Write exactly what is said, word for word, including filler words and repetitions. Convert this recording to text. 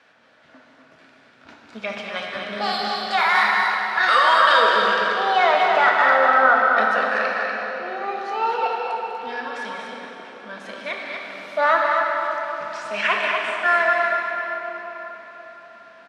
You got your like the blue. That's okay. Yeah, we'll see. You wanna sit here? Say hi, guys.